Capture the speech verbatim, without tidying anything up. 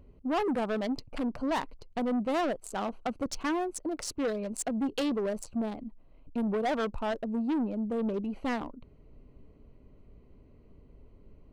One government can collect and avail itself of the talents and experience of the ablest men, in whatever part of the Union they may be found.